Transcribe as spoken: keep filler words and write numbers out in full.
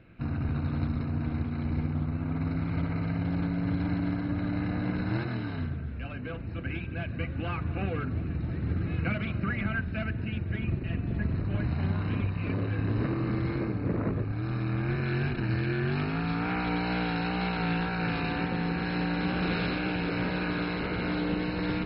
Kelly built some heat in that big block Ford. Got to be three hundred seventeen feet and six point four eight inches.